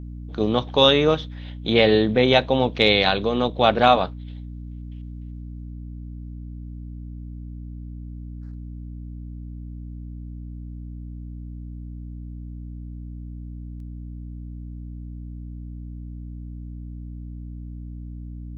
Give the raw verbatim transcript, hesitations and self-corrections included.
que unos códigos y él veía como que algo no cuadraba.